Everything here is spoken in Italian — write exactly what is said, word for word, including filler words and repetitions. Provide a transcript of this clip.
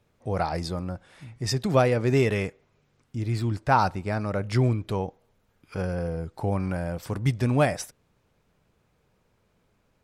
Horizon. E se tu vai a vedere i risultati che hanno raggiunto eh, con Forbidden West,